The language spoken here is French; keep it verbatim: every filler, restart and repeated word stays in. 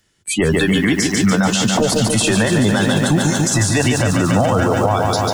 Puis à deux mille huit, c'est une monarchie constitutionnelle, mais malgré tout, c'est véritablement le roi.